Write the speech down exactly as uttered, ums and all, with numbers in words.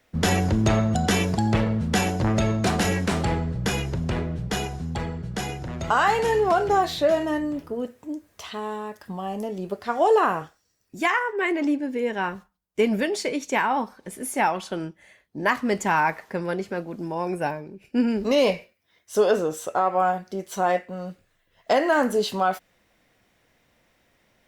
Einen wunderschönen guten Tag, meine liebe Carola. Ja, meine liebe Vera, den wünsche ich dir auch. Es ist ja auch schon Nachmittag, können wir nicht mal guten Morgen sagen. Nee, so ist es, aber die Zeiten ändern sich mal.